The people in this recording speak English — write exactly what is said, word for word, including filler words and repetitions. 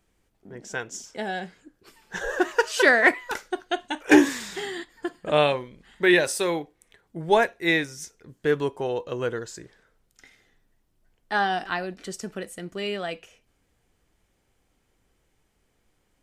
Makes sense. Uh, sure. um, but yeah, so what is biblical illiteracy? Uh, I would, just to put it simply, like,